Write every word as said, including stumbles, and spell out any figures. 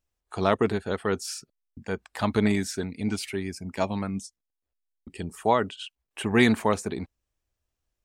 collaborative efforts that companies and industries and governments can forge to reinforce that